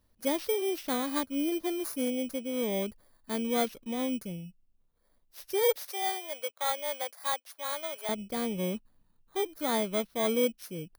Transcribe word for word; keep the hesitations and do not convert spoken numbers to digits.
just as Esau had wheeled him soon into the road and was mounting. Still staring at the corner that had swallowed up Dangle, her driver followed suit.